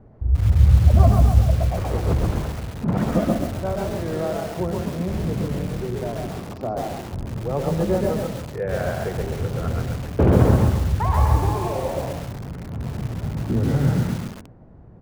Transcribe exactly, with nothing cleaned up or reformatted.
Welcome to Denver. Yeah, big thing with that.